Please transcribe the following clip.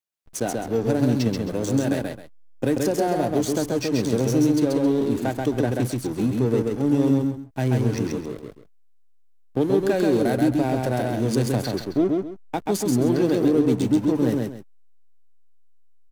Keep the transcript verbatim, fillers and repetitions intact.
v ohraničenom rozmere predsadáva dostatočne zrozumiteľnú i faktografickú výpoveď o ňom a jeho živote. Ponúkajú rady pátra Jozefa Šupu, ako si môžeme urobiť duchovné